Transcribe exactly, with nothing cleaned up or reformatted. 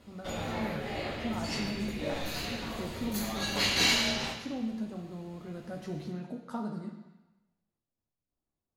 그 아침에 십 킬로미터 정도를 갖다 조깅을 꼭 하거든요.